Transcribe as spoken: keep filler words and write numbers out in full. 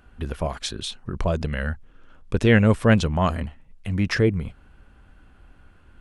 "Do the foxes," replied the mayor, "but they are no friends of mine, and betrayed me."